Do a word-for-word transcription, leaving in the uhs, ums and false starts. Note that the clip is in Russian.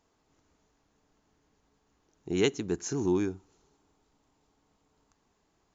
я тебя целую